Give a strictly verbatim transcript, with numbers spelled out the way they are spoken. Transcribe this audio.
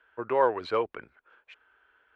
Her door was open.